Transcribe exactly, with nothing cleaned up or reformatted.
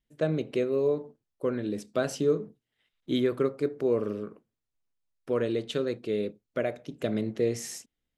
Esta me quedo con el espacio y yo creo que por, por el hecho de que prácticamente es